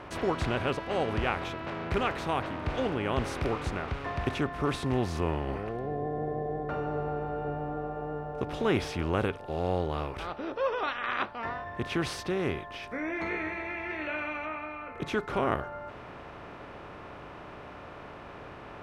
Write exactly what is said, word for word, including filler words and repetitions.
Sportsnet has all the action. Canucks hockey, only on Sportsnet. It's your personal zone. The place you let it all out. It's your stage. It's your car.